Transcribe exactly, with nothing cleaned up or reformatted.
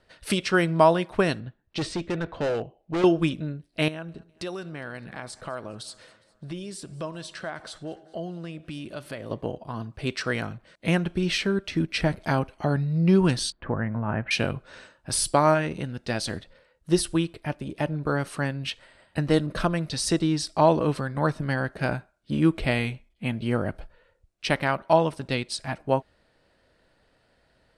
featuring Molly Quinn, Jessica Nicole, Will Wheaton, and Dylan Marin as Carlos. These bonus tracks will only be available on Patreon. And be sure to check out our newest touring live show, A Spy in the Desert, this week at the Edinburgh Fringe, and then coming to cities all over North America, U K, and Europe. Check out all of the dates at Welcome.